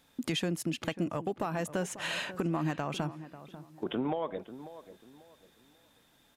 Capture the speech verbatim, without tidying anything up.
Die schönsten Strecken Europa heißt das. Guten Morgen, Herr Dauscher. Guten Morgen.